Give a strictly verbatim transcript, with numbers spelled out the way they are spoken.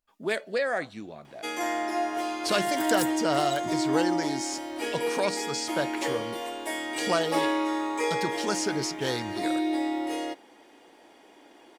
Where where are you on that? So I think that uh, Israelis across the spectrum play a duplicitous game here.